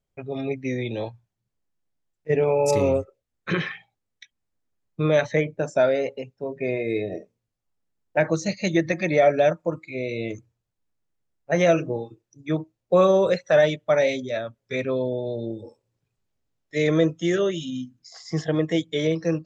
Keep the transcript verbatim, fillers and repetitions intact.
algo muy divino. Pero Sí, me afecta, ¿sabes? Esto que... La cosa es que yo te quería hablar porque hay algo. Yo puedo estar ahí para ella, pero te he mentido y sinceramente ella intentó